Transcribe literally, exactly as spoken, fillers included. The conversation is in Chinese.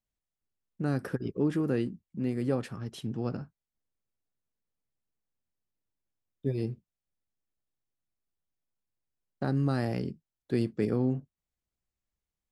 那可以，欧洲的那个药厂还挺多的。对，丹麦，对，北欧，